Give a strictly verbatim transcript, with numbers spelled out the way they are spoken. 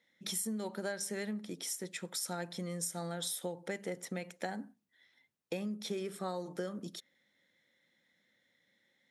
İkisini de o kadar severim ki, ikisi de çok sakin insanlar. Sohbet etmekten en keyif aldığım iki